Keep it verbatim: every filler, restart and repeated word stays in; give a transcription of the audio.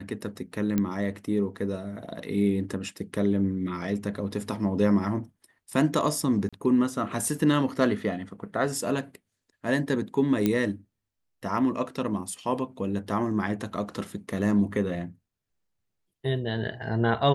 انت بتتكلم معايا كتير وكده، ايه انت مش بتتكلم مع عيلتك او تفتح مواضيع معاهم؟ فانت اصلا بتكون مثلا حسيت ان انا مختلف يعني، فكنت عايز اسالك، هل انت بتكون ميال تعامل اكتر مع صحابك ولا التعامل مع عيلتك اكتر في الكلام وكده يعني؟ إن انا أنا